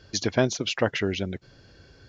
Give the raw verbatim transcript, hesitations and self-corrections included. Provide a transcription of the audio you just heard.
defensive structures in the